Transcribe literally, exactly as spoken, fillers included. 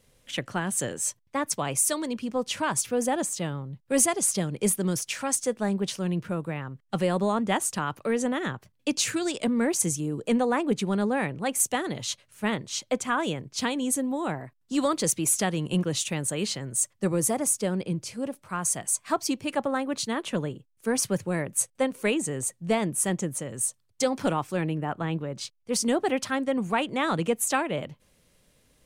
classes. That's why so many people trust Rosetta Stone. Rosetta Stone is the most trusted language learning program, available on desktop or as an app. It truly immerses you in the language you want to learn, like Spanish, French, Italian, Chinese, and more. You won't just be studying English translations. The Rosetta Stone intuitive process helps you pick up a language naturally, first with words, then phrases, then sentences. Don't put off learning that language. There's no better time than right now to get started.